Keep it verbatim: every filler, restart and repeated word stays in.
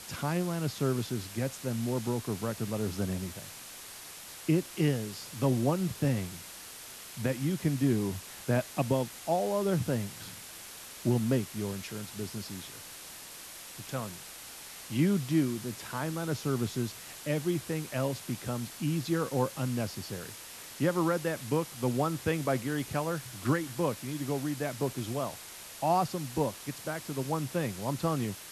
Thailand Services gets them more broker of record letters than anything. It is the one thing that you can do that, above all other things, will make your insurance business easier. I'm telling you. You do the Thailand Services, everything else becomes easier or unnecessary. You ever read that book, The One Thing by Gary Keller? Great book. You need to go read that book as well. Awesome book. Gets back to the one thing. Well, I'm telling you,